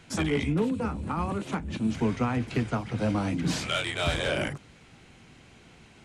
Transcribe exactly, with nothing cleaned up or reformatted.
And there's no doubt our attractions will drive kids out of their minds. ninety-nine X.